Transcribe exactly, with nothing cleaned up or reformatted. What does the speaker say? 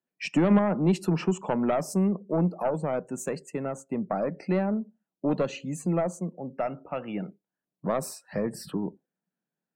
Stürmer nicht zum Schuss kommen lassen und außerhalb des sechzehners den Ball klären oder schießen lassen und dann parieren. Was hältst du